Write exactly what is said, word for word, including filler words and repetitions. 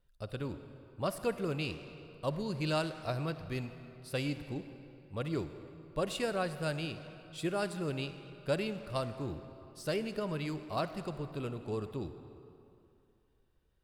అతడు మస్కట్లోని Abu Hilal Ahmed bin సయీద్కు మరియు Persia రాజధాని షిరాజ్లోని కరీం ఖాన్కు సైనిక మరియు ఆర్థిక పొత్తులను కోరుతూ